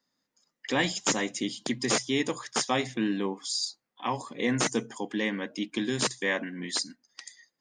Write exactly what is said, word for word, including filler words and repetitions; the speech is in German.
Gleichzeitig gibt es jedoch zweifellos auch ernste Probleme, die gelöst werden müssen.